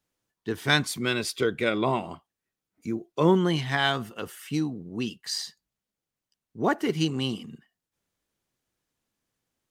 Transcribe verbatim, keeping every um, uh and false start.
Defense Minister Galland, you only have a few weeks. What did he mean?